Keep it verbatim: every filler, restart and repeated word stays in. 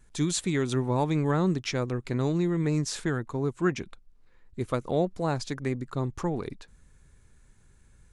Two spheres revolving around each other can only remain spherical if rigid. If at all plastic, they become prolate.